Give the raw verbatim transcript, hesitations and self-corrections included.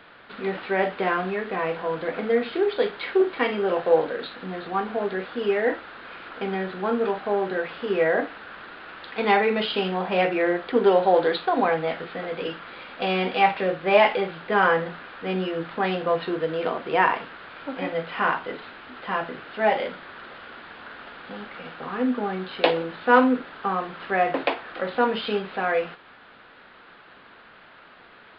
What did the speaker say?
your thread down your guide holder, and there's usually two tiny little holders, and there's one holder here, and there's one little holder here, and every machine will have your two little holders somewhere in that vicinity. And after that is done, then you plain go through the needle of the eye, okay. and the top is top is threaded. Okay, so I'm going to some um, threads or some machines, sorry.